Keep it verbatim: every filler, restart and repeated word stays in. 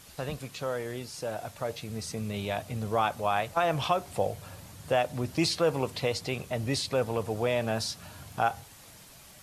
I think Victoria is uh, approaching this in the, uh, in the right way. I am hopeful that with this level of testing and this level of awareness, uh,